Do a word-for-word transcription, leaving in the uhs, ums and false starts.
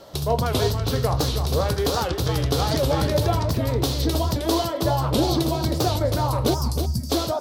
But my big trigger, ride it like me, like me. She want the donkey, she want the rider, she want the stamina.